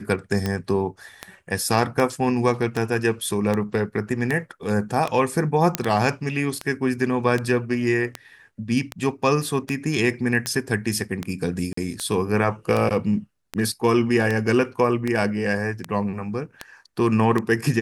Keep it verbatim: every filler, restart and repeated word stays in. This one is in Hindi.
करते हैं तो एसआर का फोन हुआ करता था जब सोलह रुपए प्रति मिनट अ, था। और फिर बहुत राहत मिली उसके कुछ दिनों बाद जब ये बीप जो पल्स होती थी एक मिनट से थर्टी सेकंड की कर दी गई। सो अगर आपका मिस कॉल भी आया, गलत कॉल भी आ गया है, रॉन्ग नंबर, तो नौ रुपए की